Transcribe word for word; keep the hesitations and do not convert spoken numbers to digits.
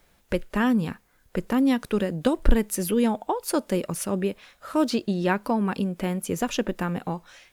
Pytania, pytania, które doprecyzują, o co tej osobie chodzi i jaką ma intencję. Zawsze pytamy o